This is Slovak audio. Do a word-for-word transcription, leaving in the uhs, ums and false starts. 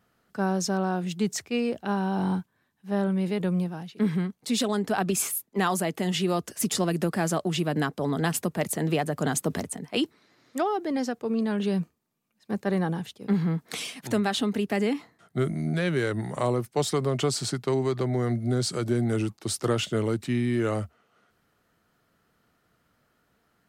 Kázala vždycky a veľmi vedomne vážiť. Uh-huh. Čiže len to, aby naozaj ten život si človek dokázal užívať naplno, na sto percent, viac ako na sto percent, hej? No, aby nezapomínal, že sme tady na návšteve. Uh-huh. V tom vašom prípade? Neviem, ale v poslednom čase si to uvedomujem dnes a denne, že to strašne letí a